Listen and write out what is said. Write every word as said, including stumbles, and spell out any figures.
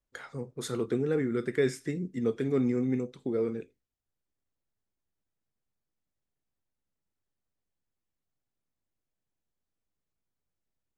Cabrón, o sea, lo tengo en la biblioteca de Steam y no tengo ni un minuto jugado en él.